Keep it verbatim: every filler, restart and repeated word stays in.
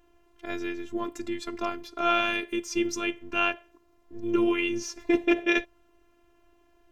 as it is wont to do sometimes. Uh, it seems like that noise